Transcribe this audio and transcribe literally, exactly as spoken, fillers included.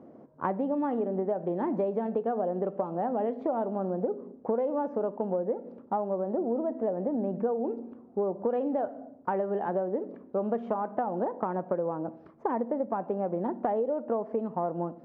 அதிகமாக இருந்தது அப்படின்னா ஜெய்ஜாண்டிக்காக வளர்ந்துருப்பாங்க. வளர்ச்சி ஹார்மோன் வந்து குறைவாக சுரக்கும் போது அவங்க வந்து உருவத்தில் வந்து மிகவும் குறைந்த அளவில், அதாவது ரொம்ப ஷார்ட்டாக அவங்க காணப்படுவாங்க. ஸோ அடுத்தது பார்த்தீங்க அப்படின்னா தைரோட்ரோஃபின் ஹார்மோன்.